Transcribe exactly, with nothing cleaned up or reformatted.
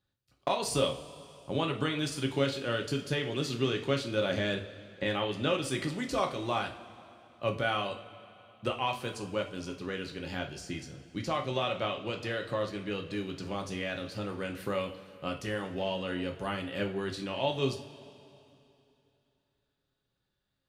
Also, I want to bring this to the question or to the table, and this is really a question that I had, and I was noticing because we talk a lot about the offensive weapons that the Raiders are going to have this season. We talk a lot about what Derek Carr is going to be able to do with Devontae Adams, Hunter Renfrow, uh, Darren Waller, you have Brian Edwards, you know, all those